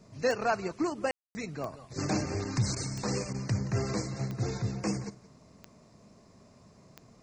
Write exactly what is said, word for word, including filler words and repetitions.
de Radio Club veinticinco.